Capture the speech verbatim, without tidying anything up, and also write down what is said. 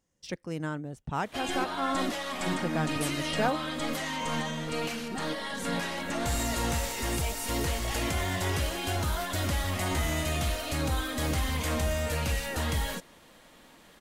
strictly anonymous podcast dot com and click on the end of the show.